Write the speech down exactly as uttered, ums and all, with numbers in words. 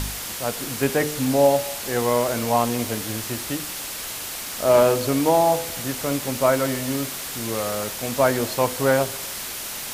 that detects more error and warnings than G C C. Uh, the more different compiler you use to uh, compile your software,